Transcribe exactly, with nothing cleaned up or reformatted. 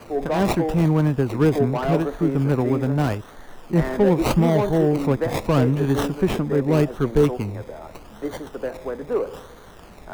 To ascertain when it has risen, cut it through the middle with a knife. If full of small holes like a sponge, it is sufficiently light for baking. This is the best way to do it.